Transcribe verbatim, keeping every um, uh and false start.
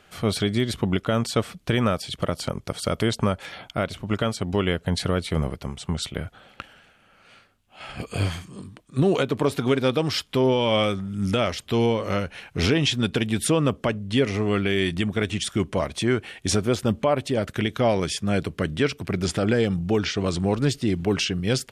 Среди республиканцев тринадцать процентов. Соответственно, республиканцы более консервативны в этом смысле. Ну, это просто говорит о том, что, да, что женщины традиционно поддерживали демократическую партию, и, соответственно, партия откликалась на эту поддержку, предоставляя им больше возможностей и больше мест